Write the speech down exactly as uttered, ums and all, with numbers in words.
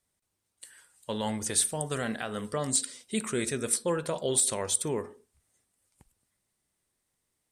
Along with his father and Alan Bruns, he created the Florida All-Stars Tour.